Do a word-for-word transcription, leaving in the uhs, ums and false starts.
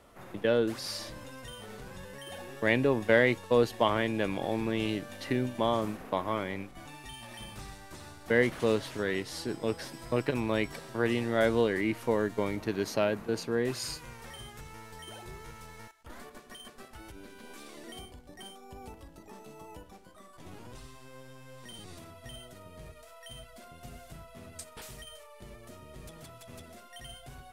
He does. Randall very close behind him, only two months behind. Very close race. It looks looking like Radiant Rival or E four are going to decide this race.